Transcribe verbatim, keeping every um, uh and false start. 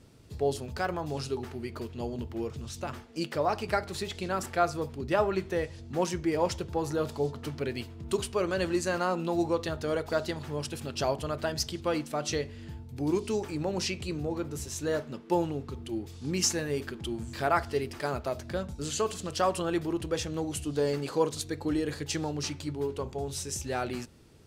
Ползвам карма, може да го повика отново на повърхността. И Калаки, както всички нас, казва по дяволите, може би е още по-зле отколкото преди. Тук според мен влиза една много готина теория, която имахме още в началото на таймскипа, и това, че Боруто и Момошики могат да се слеят напълно като мислене и като характер и така нататък. Защото в началото, нали, Боруто беше много студен и хората спекулираха, че Момошики и Боруто напълно са се сляли.